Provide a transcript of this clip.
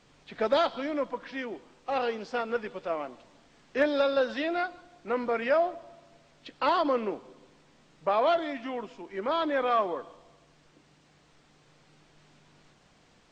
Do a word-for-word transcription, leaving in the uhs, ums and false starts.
چې کدا خویونه پکښې وو هغه انسان نه دی په تاوان کې الا الذین نمبر یو چې آمنو باور یې جوړ شو ایمان یې راوړ